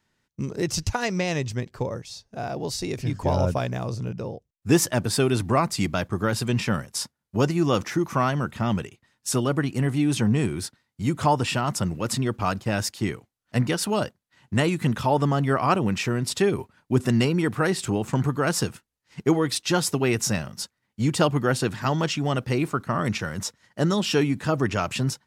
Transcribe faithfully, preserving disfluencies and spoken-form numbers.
It's a time management course. Uh, we'll see if you qualify God. now as an adult. This episode is brought to you by Progressive Insurance. Whether you love true crime or comedy, celebrity interviews or news, you call the shots on what's in your podcast queue. And guess what? Now you can call them on your auto insurance too with the Name Your Price tool from Progressive. It works just the way it sounds. You tell Progressive how much you want to pay for car insurance, and they'll show you coverage options